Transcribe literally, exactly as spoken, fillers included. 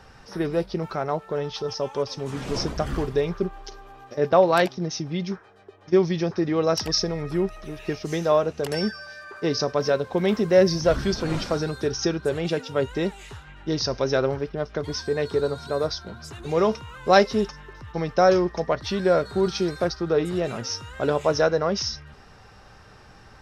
Se inscrever aqui no canal, quando a gente lançar o próximo vídeo você tá por dentro. É, dá o like nesse vídeo. Vê o vídeo anterior lá se você não viu, porque foi bem da hora também. E é isso, rapaziada. Comenta ideias de desafios pra gente fazer no terceiro também, já que vai ter. E é isso, rapaziada. Vamos ver quem vai ficar com esse Fennekeira no final das contas. Demorou? Like, comentário, compartilha, curte, faz tudo aí e é nóis. Valeu, rapaziada. É nóis.